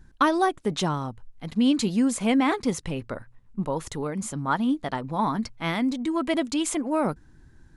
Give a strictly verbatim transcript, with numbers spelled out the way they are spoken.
I like the job and mean to use him and his paper, both to earn some money that I want and do a bit of decent work.